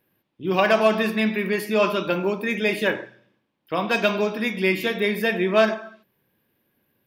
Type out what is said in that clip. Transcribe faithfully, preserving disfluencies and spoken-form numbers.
You heard about this name previously also, Gangotri Glacier. From the Gangotri Glacier there is a river